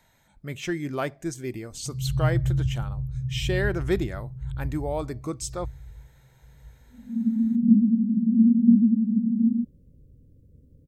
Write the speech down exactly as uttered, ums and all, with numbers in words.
Make sure you like this video, subscribe to the channel, share the video, and do all the good stuff.